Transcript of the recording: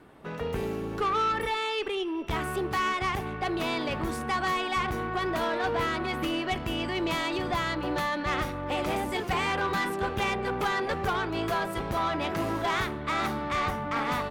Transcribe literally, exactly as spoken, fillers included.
Corre y brinca sin parar, también le gusta bailar. Cuando lo baño es divertido y me ayuda mi mamá. Él es el perro más coqueto cuando conmigo se pone a jugar.